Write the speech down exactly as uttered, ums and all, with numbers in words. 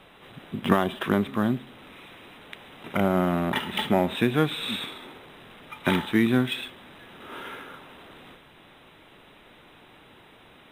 dry transparent, uh, small scissors and tweezers.